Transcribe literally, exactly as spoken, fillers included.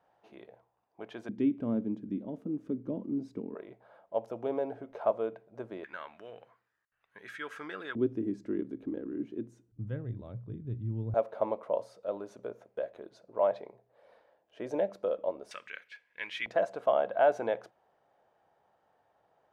here, which is a deep dive into the often forgotten story of the women who covered the Vietnam War. If you're familiar with the history of the Khmer Rouge, it's very likely that you will have come across Elizabeth Becker's writing. She's an expert on the subject, and she testified as an expert